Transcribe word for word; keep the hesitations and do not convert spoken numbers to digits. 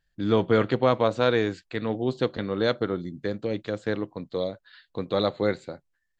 Lo peor que pueda pasar es que no guste o que no lea, pero el intento hay que hacerlo con toda, con toda la fuerza.